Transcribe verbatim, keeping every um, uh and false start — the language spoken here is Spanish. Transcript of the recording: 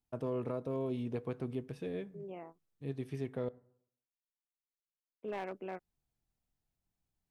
todo el rato y después toqué el P C, Ya, es difícil cagar. claro, claro.